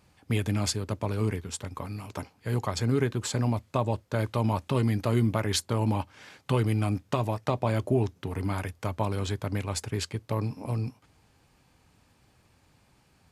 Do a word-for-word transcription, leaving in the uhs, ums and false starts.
mietin asioita paljon yritysten kannalta. Ja jokaisen yrityksen omat tavoitteet, oma toimintaympäristö, oma toiminnan tava, tapa ja kulttuuri määrittää paljon sitä, millaiset riskit on, on